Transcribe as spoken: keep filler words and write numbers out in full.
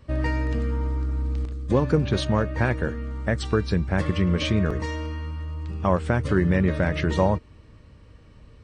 Welcome to Smart Packer, experts in packaging machinery. Our factory manufactures all